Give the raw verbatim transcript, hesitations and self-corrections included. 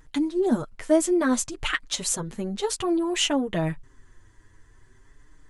And look, there's a nasty patch of something just on your shoulder.